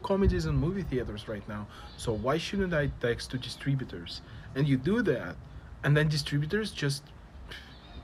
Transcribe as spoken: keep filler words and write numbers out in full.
comedies in movie theaters right now, so why shouldn't I text to distributors? And you do that, and then distributors just